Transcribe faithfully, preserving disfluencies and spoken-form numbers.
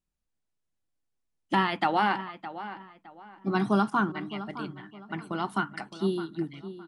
ได้แต่ว่าแต่มันคนละฝั่งกันไงประเด็นนะมันคนละฝั่งกับที่อยู่ใน